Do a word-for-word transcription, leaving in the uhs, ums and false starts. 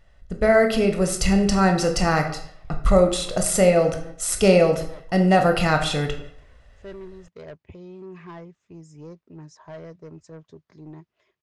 The barricade was ten times attacked, approached, assailed, scaled, and never captured. Families, they are paying high fees, yet must hire themselves to clean up